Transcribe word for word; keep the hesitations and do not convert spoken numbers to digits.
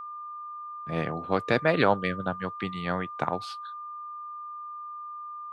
É, o Hot é melhor mesmo, na minha opinião e tal.